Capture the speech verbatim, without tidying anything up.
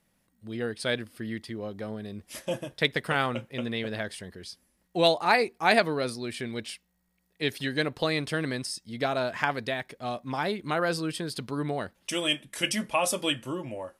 we are excited for you to uh, go in and take the crown in the name of the Hex Drinkers. Well, I, I have a resolution, which if you're going to play in tournaments, you got to have a deck. Uh, my, my resolution is to brew more. Julian, could you possibly brew more?